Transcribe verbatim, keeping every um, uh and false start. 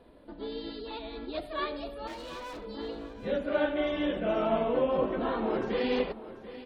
Не срами свои одни, не срами, да, к нам мужик.